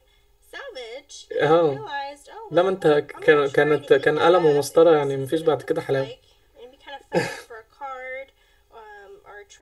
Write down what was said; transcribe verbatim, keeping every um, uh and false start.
salvage and اه realized oh لا ما well انت I'm كان not sure كانت anything كان قلم about it ومسطرة، يعني because مفيش it بعد كده looks حلاوة. like it'd be kind of fun for a card um or a